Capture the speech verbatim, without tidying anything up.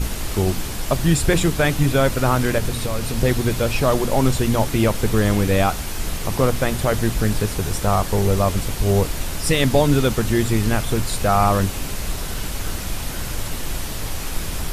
Cool. A few special thank yous though for the one hundred episodes, and people that the show would honestly not be off the ground without. I've got to thank Tofu Princess at the start for all their love and support. Sam Bonza, the producer, he's an absolute star, and